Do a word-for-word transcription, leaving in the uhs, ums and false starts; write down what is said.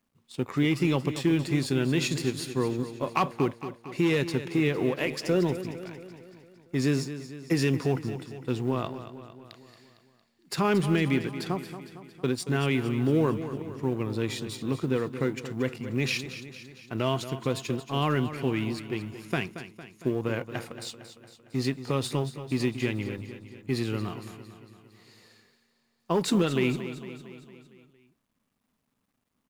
So creating opportunities and initiatives for a, a upward peer-to-peer or external feedback is, is, is important as well. Times may be a bit tough, but it's now even more important for organizations to look at their approach to recognition and ask the question, are employees being thanked for their efforts? Is it personal? Is it genuine? Is it enough? Ultimately,